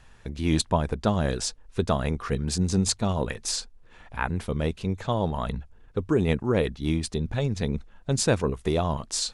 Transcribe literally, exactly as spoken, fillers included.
used by the dyers for dyeing crimsons and scarlets, and for making carmine, a brilliant red used in painting and several of the arts.